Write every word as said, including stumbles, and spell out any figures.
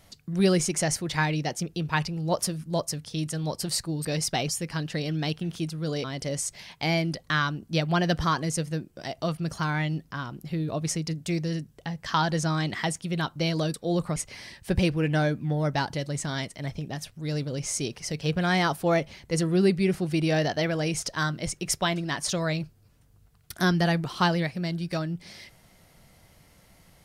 really successful charity that's impacting lots of lots of kids and lots of schools go space the country and making kids really scientists. And um, yeah, one of the partners of the of McLaren, um, who obviously did do the uh, car design, has given up their loads all across for people to know more about deadly science, and I think that's really really sick. So keep an eye out for it. There's a really beautiful video that they released um, explaining that story um, that I highly recommend you go and